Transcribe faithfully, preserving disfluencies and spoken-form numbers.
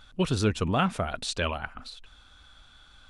"What is there to laugh at?" Stella asked.